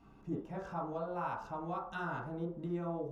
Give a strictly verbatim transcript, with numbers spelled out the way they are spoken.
ผิดแค่คำว่าหลากคำว่าอ่าแค่นิดเดียว